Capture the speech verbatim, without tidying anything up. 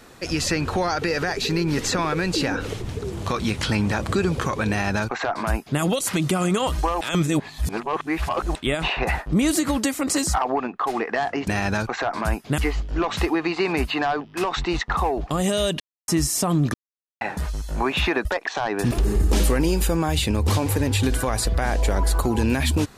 You've seen quite a bit of action in your time, haven't you? Got you cleaned up good and proper now, though. What's that, mate? Now, what's been going on? Well, um, the... yeah? yeah. Musical differences? I wouldn't call it that. Now, though. What's that, mate? Now... Just lost it with his image, you know, lost his cool. I heard his son... Yeah. We should have Becksavers. For any information or confidential advice about drugs, call the National...